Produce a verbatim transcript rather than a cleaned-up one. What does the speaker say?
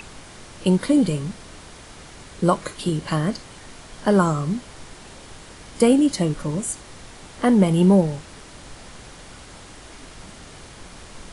including lock keypad, alarm, daily totals, and many more.